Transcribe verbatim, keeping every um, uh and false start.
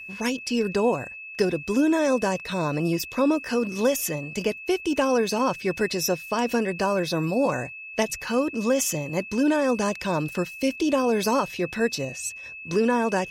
right to your door. Go to Blue Nile dot com and use promo code LISTEN to get fifty dollars off your purchase of five hundred dollars or more. That's code LISTEN at Blue Nile dot com for fifty dollars off your purchase. Blue Nile dot